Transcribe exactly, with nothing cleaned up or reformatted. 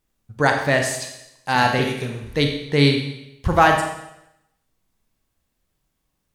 breakfast. Uh, they, they, they provide